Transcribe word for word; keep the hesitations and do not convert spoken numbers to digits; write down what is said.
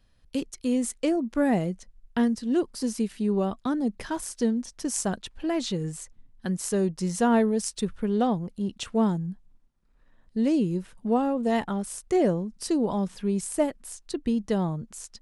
It is ill-bred, and looks as if you are unaccustomed to such pleasures, and so desirous to prolong each one. Leave while there are still two or three sets to be danced.